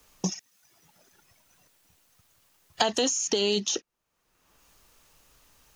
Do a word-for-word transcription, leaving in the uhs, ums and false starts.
At this stage,